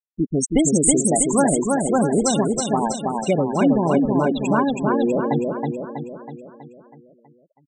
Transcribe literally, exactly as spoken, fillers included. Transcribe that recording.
Because businesses that grow, grow with Shopify get a one dollar per month trial period.